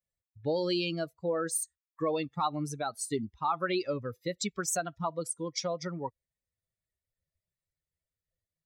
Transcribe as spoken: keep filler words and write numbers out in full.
Bullying, of course, growing problems about student poverty. Over fifty percent of public school children were